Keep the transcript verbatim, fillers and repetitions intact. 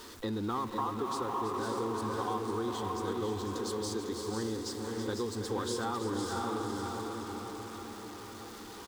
In the nonprofit sector, that goes into operations, that goes into specific grants, that goes into our salaries.